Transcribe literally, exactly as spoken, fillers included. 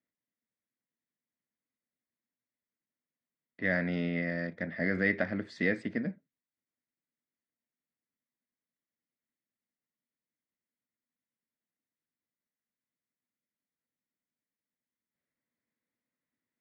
يعني كان حاجة زي تحالف سياسي كده؟